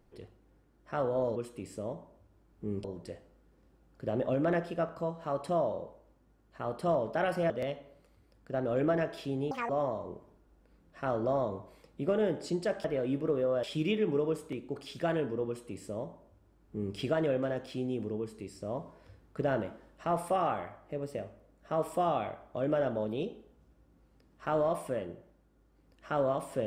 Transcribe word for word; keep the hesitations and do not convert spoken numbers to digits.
How old 볼 수도 있어. 음, old. 그 다음에 얼마나 키가 커? How tall. How tall. 따라서 해야 돼. 그 다음에 얼마나 기니? How long. How long. 이거는 진짜 해야 돼요. 입으로 외워야. 길이를 물어볼 수도 있고 기간을 물어볼 수도 있어. 음, 기간이 얼마나 기니 물어볼 수도 있어. 그 다음에 how far 해보세요. How far 얼마나 머니? How often? How often?